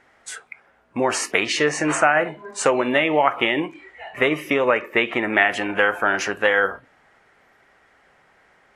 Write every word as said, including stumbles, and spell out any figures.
more spacious inside. So when they walk in, they feel like they can imagine their furniture, their